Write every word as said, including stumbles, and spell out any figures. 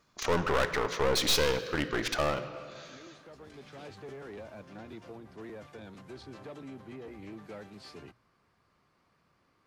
firm director for, as you say, a pretty brief time. News covering the tri-state area at ninety point three F M. This is W B A U Garden City.